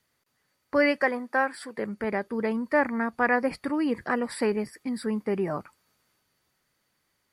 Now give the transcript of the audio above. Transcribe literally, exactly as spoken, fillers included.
Puede calentar su temperatura interna para destruir a los seres en su interior.